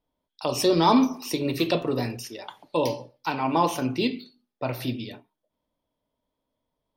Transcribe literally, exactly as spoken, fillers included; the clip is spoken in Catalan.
El seu nom significa prudència o, en el mal sentit, perfídia.